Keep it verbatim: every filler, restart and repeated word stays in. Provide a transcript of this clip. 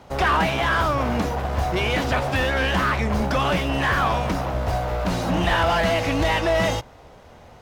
Going on, yes, I feel like I'm going now. Nobody can let me.